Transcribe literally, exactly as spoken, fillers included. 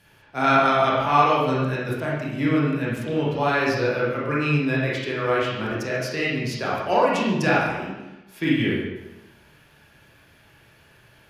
uh, are part of, and, and the fact that you and, and former players are, are bringing in the next generation, mate, it's outstanding stuff. Origin Day for you.